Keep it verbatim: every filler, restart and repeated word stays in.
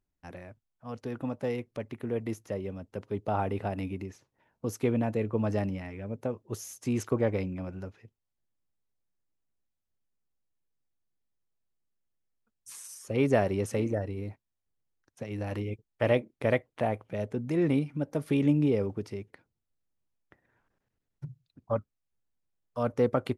अरे, और तेरे को मतलब एक पर्टिकुलर डिश चाहिए, मतलब कोई पहाड़ी खाने की डिश, उसके बिना तेरे को मज़ा नहीं आएगा, मतलब उस चीज़ को क्या कहेंगे मतलब फिर? सही जा रही है, सही जा रही है, सही जा रही है, करेक्ट करेक्ट ट्रैक पे है, तो दिल नहीं मतलब फीलिंग ही है वो कुछ एक। और और तेरे पास